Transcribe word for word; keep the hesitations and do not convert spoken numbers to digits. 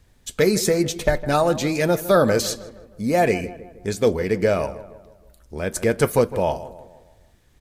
Space-age technology in a thermos, Yeti is the way to go. Let's get to football.